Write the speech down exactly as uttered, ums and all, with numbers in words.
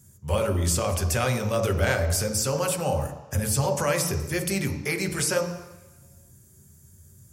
Buttery soft Italian leather bags, and so much more. And it's all priced at fifty to eighty percent